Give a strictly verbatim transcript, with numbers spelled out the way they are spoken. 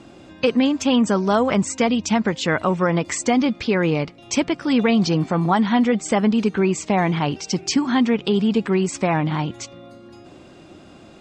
It maintains a low and steady temperature over an extended period, typically ranging from one hundred seventy degrees Fahrenheit to two hundred eighty degrees Fahrenheit.